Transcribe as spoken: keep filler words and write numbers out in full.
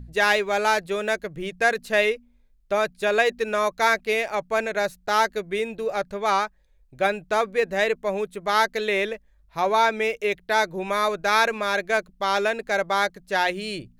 जाइवला जोनक भीतर छै तँ चलैत नौकाकेँ अपन रस्ताक बिन्दु अथवा गन्तव्य धरि पहुँचबाक लेल हवामे एकटा घुमावदार मार्गक पालन करबाक चाही।